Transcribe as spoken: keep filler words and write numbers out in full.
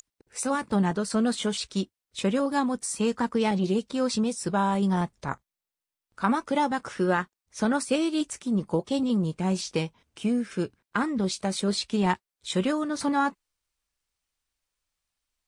父祖跡などその書式、書料が持つ性格や履歴を示す場合があった。鎌倉幕府は、その成立期に御家人に対して、給付、安堵した書式や書料のその